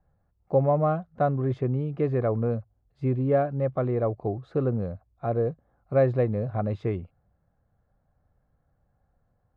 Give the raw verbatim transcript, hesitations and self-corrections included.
गमामा दानब्रैसोनि गेजेरावनो जिरिया नेपालि रावखौ सोलोङो आरो रायज्लायनो हानायसै।